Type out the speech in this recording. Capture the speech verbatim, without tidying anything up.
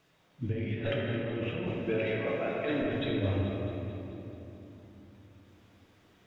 Begiratu duzu berriro azken bertsioa.